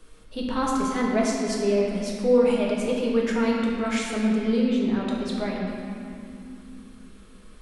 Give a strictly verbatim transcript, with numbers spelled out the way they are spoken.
He passed his hand restlessly over his forehead as if he were trying to brush some delusion out of his brain.